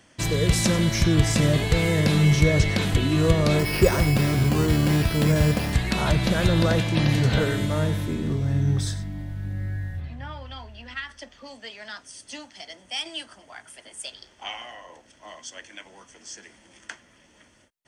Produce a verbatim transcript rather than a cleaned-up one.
There's some truth in just you're kind of ruthless. I kinda like when you hurt my feelings. No, no, you have to prove that you're not stupid, and then you can work for the city. Oh, oh, so I can never work for the city.